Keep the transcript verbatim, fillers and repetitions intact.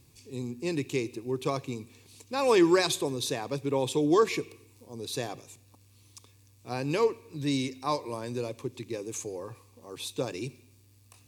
in, indicate that we're talking not only rest on the Sabbath, but also worship on the Sabbath. Uh, note the outline that I put together for our study.